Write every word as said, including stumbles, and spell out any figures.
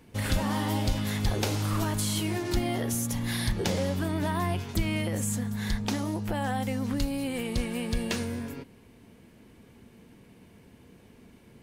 Cry, look what you missed. Living like this, nobody will.